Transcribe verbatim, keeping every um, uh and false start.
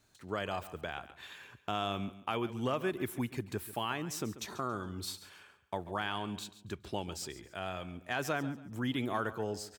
right off the bat. Um, I would love it if we could define some terms around diplomacy. Um, as I'm reading articles,